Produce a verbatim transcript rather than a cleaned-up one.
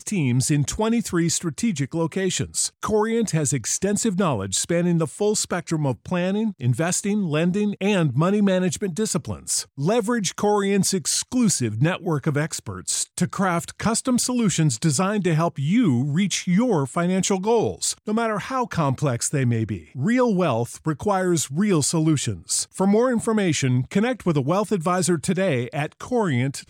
teams in twenty-three strategic locations. Corient has extensive knowledge spanning the full spectrum of planning, investing, lending, and money management disciplines. Leverage Corient's exclusive network of experts to craft custom solutions designed to help you reach your financial goals, no matter how complex they may be. Real wealth requires real solutions. For more information, connect with a wealth advisor today at corient